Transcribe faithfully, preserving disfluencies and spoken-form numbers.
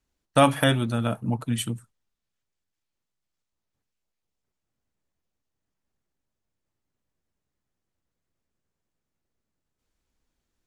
طب حلو ده، لا ممكن نشوف.